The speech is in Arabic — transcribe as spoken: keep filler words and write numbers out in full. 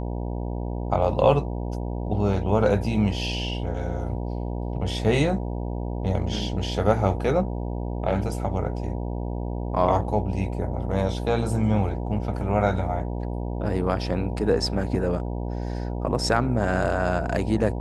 على الأرض، والورقة دي مش مش هي، يعني مش مش شبهها وكده، بعدين تسحب ورقتين اه. عقاب ليك يعني. عشان كده لازم ميموري تكون فاكر الورقة اللي معاك. ايوه عشان كده اسمها كده بقى. خلاص يا عم، اجي لك